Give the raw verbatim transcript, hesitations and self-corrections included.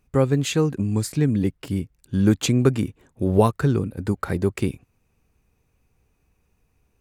Provincial ꯃꯨꯁꯂꯤꯝ ꯂꯤꯒꯀꯤ ꯂꯨꯆꯤꯡꯕꯒꯤ ꯋꯥꯈꯜꯂꯣꯟ ꯑꯗꯨ ꯈꯥꯏꯗꯣꯛꯈꯤ꯫